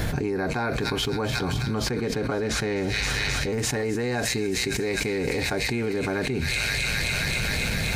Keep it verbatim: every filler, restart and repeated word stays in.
a hidratarte, por supuesto. No sé qué te parece esa idea, si, si crees que es factible para ti.